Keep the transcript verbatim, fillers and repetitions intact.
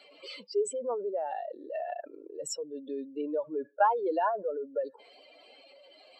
J'ai essayé d'enlever la, la, la sorte de, de, d'énorme paille là dans le balcon.